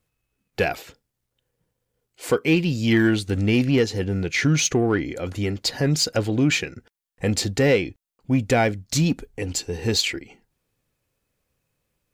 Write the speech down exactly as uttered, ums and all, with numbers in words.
Death. For eighty years, the Navy has hidden the true story of the intense evolution, and today we dive deep into the history.